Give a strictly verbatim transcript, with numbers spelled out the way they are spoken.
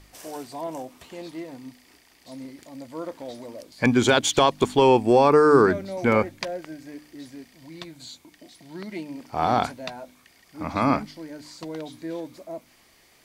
horizontal pinned in on the on the vertical willows. And does that stop the flow of water? Or no, no, no. What it does is it is it weaves rooting ah. into that, which uh-huh. eventually as soil builds up